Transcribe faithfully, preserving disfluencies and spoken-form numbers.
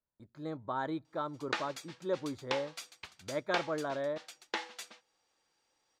इतलें बारीक काम करपाक इतले पयशे? बेकार पडला रे.